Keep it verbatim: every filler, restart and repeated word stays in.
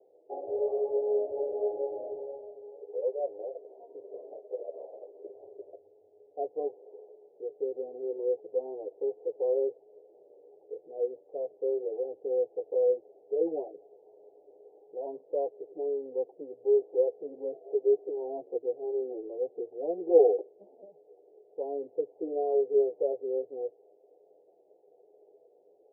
Hi folks, this is Adrian here, Melissa Brown, our first safari with my East Cascade Adventure Safari, day one. Long stalk this morning, look through the bush, walk through the bush, traditional African hunting, and Melissa's one goal, flying sixteen hours here in South Ocean with